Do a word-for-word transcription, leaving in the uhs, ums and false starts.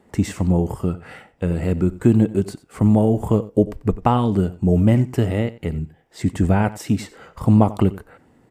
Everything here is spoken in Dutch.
vermogen uh, hebben, kunnen het vermogen op bepaalde momenten hè, en situaties gemakkelijk